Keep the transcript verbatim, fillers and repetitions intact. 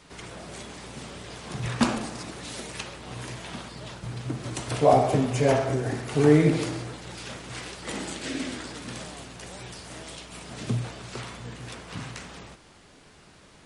Colossians chapter three.